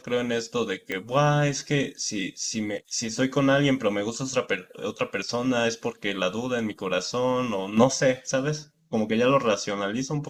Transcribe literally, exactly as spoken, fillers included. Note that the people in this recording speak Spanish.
creo en esto de que, buah, es que si, si me, si estoy con alguien pero me gusta otra, per- otra persona es porque la duda en mi corazón o no sé, ¿sabes? Como que ya lo racionalizo un